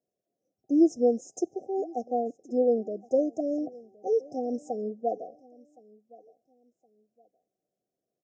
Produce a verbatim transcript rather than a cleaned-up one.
These winds typically occur during the daytime in calm sunny weather.